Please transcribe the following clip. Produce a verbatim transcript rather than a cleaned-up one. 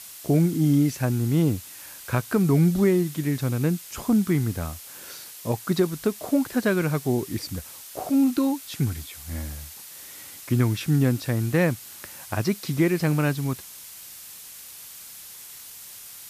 공이이사님이 가끔 농부의 일기를 전하는 촌부입니다. 엊그제부터 콩 타작을 하고 있습니다. 콩도 식물이죠. 예. 귀농 십 년 차인데 아직 기계를 장만하지 못